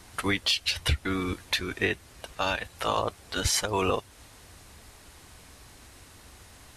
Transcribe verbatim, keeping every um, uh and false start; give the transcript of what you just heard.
reached through to it, I thought, the soul of